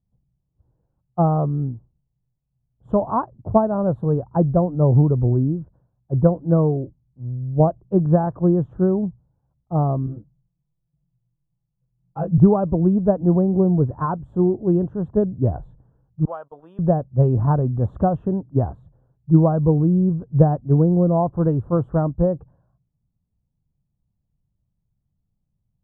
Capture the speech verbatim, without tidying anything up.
Um, so I, quite honestly, I don't know who to believe. I don't know what exactly is true. Um, uh, do I believe that New England was absolutely interested? Yes. Do I believe that they had a discussion? Yes. Do I believe that New England offered a first-round pick?